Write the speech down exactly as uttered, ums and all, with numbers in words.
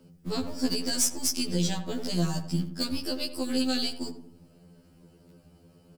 बाबू हरिदास को उसकी दशा पर दया आती। कभी कभी कोड़े वाले को